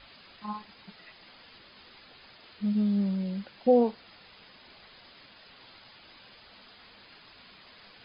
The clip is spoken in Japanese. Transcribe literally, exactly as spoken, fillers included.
あ、うーん、こう